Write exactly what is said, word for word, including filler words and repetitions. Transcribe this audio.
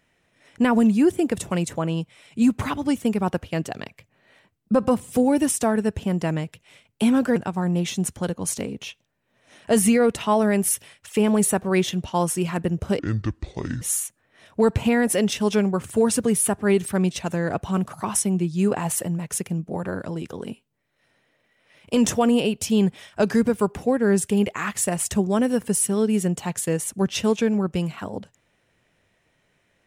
Now, when you think of twenty twenty, you probably think about the pandemic. But before the start of the pandemic, immigrants of our nation's political stage, a zero-tolerance family separation policy had been put into place, where parents and children were forcibly separated from each other upon crossing the U S and Mexican border illegally. In twenty eighteen, a group of reporters gained access to one of the facilities in Texas where children were being held.